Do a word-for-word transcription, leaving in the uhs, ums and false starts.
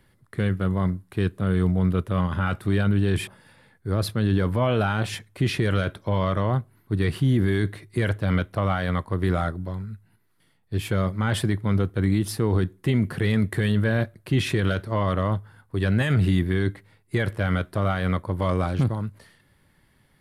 könyvben van két nagyon jó mondata a hátulján, ugye, és ő azt mondja, hogy a vallás kísérlet arra, hogy a hívők értelmet találjanak a világban. És a második mondat pedig így szól, hogy Tim Crane könyve kísérlet arra, hogy a nem hívők értelmet találjanak a vallásban. Hm.